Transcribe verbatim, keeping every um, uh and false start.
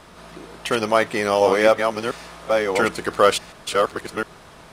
Turn the mic gain all the way up. Turn up the compression.